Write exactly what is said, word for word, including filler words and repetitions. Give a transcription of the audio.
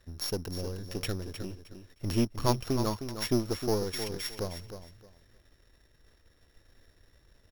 said the miller determinedly, and he promptly knocked two of the foresters sprung.